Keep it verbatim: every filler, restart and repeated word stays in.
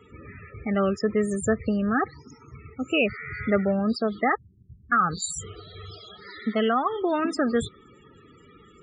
and also this is the femur. Okay, the bones of the arms. The long bones of the